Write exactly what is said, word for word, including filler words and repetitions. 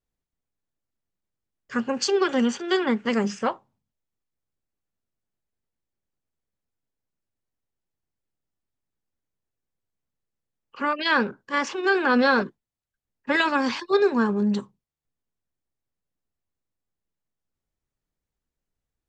가끔 친구들이 생각날 때가 있어? 그러면 그냥 생각나면 연락을 해보는 거야, 먼저.